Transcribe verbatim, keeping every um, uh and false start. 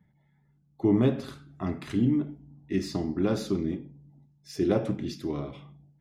Commettre un crime et s'en blasonner, c'est là toute l'histoire.